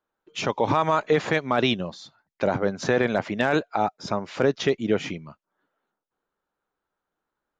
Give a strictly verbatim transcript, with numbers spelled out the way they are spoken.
Yokohama F. Marinos, tras vencer en la final a Sanfrecce Hiroshima.